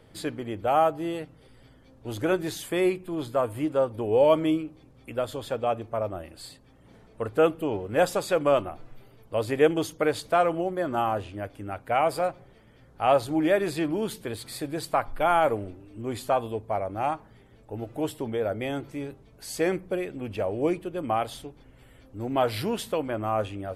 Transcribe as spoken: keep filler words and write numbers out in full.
Sensibilidade, os grandes feitos da vida do homem e da sociedade paranaense. Portanto, nesta semana, nós iremos prestar uma homenagem aqui na casa às mulheres ilustres que se destacaram no estado do Paraná, como costumeiramente, sempre no dia oito de março, numa justa homenagem a